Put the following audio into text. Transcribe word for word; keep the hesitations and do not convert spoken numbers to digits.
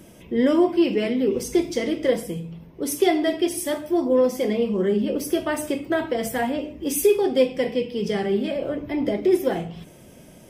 लोगों की वैल्यू उसके चरित्र से, उसके अंदर के सत्व गुणों से नहीं हो रही है, उसके पास कितना पैसा है इसी को देख करके की जा रही है। And that is why